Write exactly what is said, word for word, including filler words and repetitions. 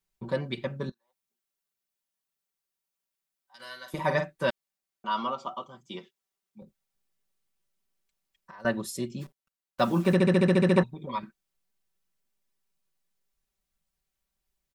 وكان بيحب ال أنا أنا في حاجات أنا عمّال أسقّطها كتير. على جثتي. طب قُل كده، كده، كده، كده، كده، كده معاك.